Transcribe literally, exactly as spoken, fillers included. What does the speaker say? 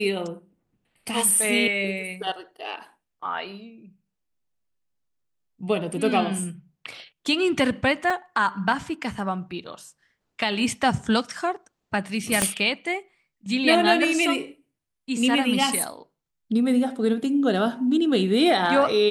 Casi Jope. cerca. Ay. Bueno, te toca a vos. Mm. ¿Quién interpreta a Buffy Cazavampiros? ¿Calista Flockhart, Patricia Arquette, Gillian no, no, Anderson ni me, y ni Sarah me digas, Michelle? Ni me digas porque no tengo la más mínima idea. Yo, eh,